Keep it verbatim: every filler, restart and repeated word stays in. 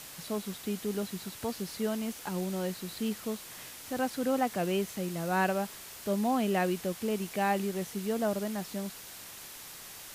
sus títulos y sus posesiones a uno de sus hijos, se rasuró la cabeza y la barba, tomó el hábito clerical y recibió la ordenación